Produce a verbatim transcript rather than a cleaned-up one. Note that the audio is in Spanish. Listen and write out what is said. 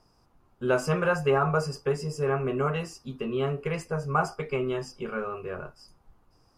Las hembras de ambas especies eran menores y tenían crestas más pequeñas y redondeadas.